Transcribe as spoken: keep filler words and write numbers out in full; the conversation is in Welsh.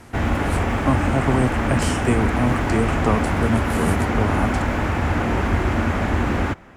Oherwydd elliw awdurdod fynyglyd y wlad.